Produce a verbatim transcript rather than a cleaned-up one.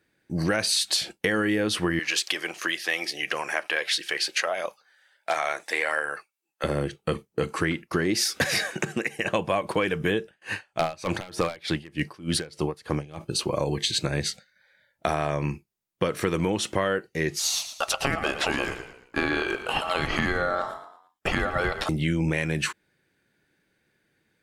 rest areas where you're just given free things and you don't have to actually face a trial. Uh, they are uh, a, a great grace. They help out quite a bit. Uh, sometimes they'll actually give you clues as to what's coming up as well, which is nice. Um, but for the most part, it's and you manage